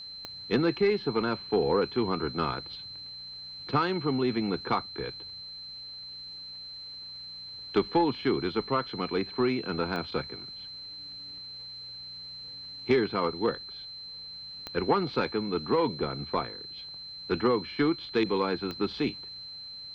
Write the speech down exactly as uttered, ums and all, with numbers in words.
In the case of an F four at two hundred knots, time from leaving the cockpit to full shoot is approximately three and a half seconds. Here's how it works. At one second, the drogue gun fires. The drogue chute stabilizes the seat.